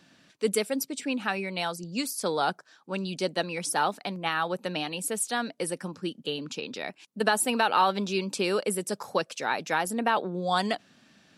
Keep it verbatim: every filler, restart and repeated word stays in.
The difference between how your nails used to look when you did them yourself and now with the Mani system is a complete game changer. The best thing about Olive and June too is it's a quick dry. Dries in about one